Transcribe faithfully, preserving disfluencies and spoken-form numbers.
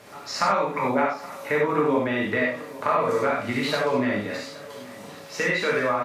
サウコがヘブル語名で、パウロがギリシャ語名です。聖書では